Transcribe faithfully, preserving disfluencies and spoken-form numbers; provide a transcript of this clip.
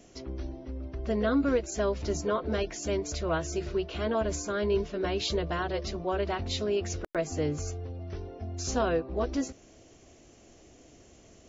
The number itself does not make sense to us if we cannot assign information about it to what it actually expresses. So, what does